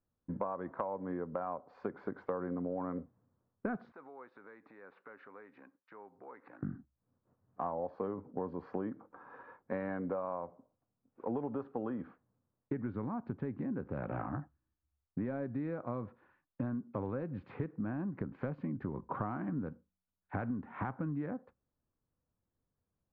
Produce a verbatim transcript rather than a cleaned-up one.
Bobby called me about six, six thirty in the morning. That's the voice of A T F Special Agent Joe Boykin. I also was asleep, and uh, a little disbelief. It was a lot to take in at that hour. The idea of an alleged hitman confessing to a crime that hadn't happened yet?